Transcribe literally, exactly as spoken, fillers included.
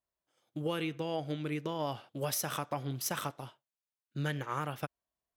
ورضاهم رضاه وسخطهم سخطه. من عرف